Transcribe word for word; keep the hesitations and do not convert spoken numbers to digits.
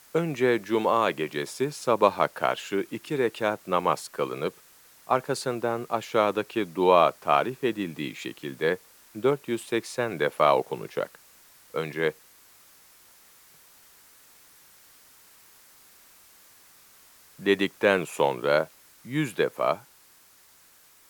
Önce Cuma gecesi sabaha karşı iki rekat namaz kılınıp, arkasından aşağıdaki dua tarif edildiği şekilde dört yüz seksen defa okunacak. Önce dedikten sonra yüz defa,